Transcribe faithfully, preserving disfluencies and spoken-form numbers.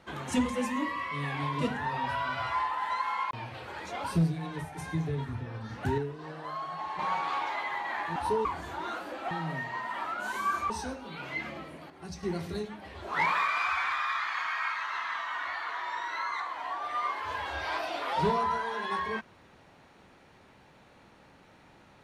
Siapa saya semua? Iya, okay. Susunya speed dari gitu. So, question. Acho que na frente. Joga na frente.